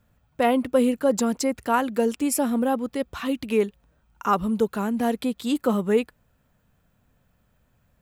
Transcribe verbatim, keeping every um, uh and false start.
Pant पहिरि कऽ जँचैत काल गलतीसँ हमरा बुते फाटि गेल। आब हम दोकानदारकेँ की कहबैक?